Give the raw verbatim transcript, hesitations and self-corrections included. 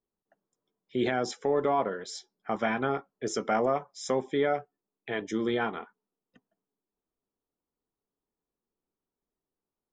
He has four daughters: Havana, Isabella, Sofia, and Juliana.